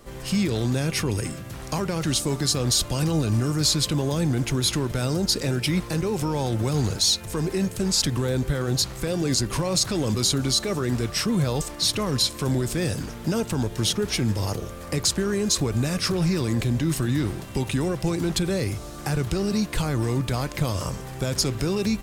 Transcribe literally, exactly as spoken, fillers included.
Heal naturally. Our doctors focus on spinal and nervous system alignment to restore balance, energy, and overall wellness. From infants to grandparents, families across Columbus are discovering that true health starts from within, not from a prescription bottle. Experience what natural healing can do for you. Book your appointment today at ability chiro dot com. That's ability